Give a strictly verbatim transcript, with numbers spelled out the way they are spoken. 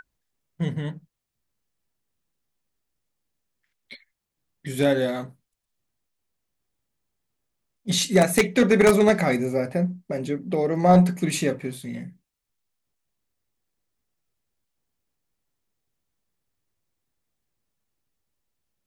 Hı hı. Güzel ya. İş, ya sektör de biraz ona kaydı zaten. Bence doğru mantıklı bir şey yapıyorsun yani.